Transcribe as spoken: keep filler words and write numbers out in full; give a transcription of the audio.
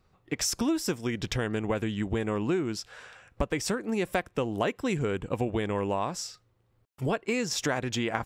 exclusively determine whether you win or lose, but they certainly affect the likelihood of a win or loss. What is strategy after